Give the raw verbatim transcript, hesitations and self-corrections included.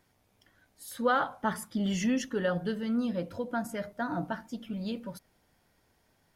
soit parce qu'ils jugent que leur devenir est trop incertain, en particulier pour